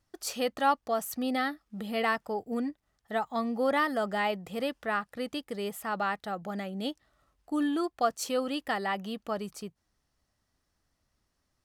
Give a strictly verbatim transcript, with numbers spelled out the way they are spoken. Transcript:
यो क्षेत्र पस्मिना, भेडाको ऊन र अङ्गोरा लगायत धेरै प्राकृतिक रेसाबाट बनाइने कुल्लू पछ्यौरीका लागि परिचित छ।